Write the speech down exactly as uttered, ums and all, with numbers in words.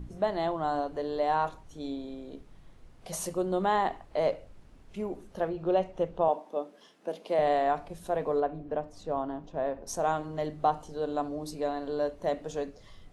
Bene, è una delle arti che secondo me è più, tra virgolette, pop, perché ha a che fare con la vibrazione, cioè sarà nel battito della musica, nel tempo, cioè